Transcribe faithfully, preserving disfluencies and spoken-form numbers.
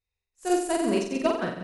so suddenly to be gone.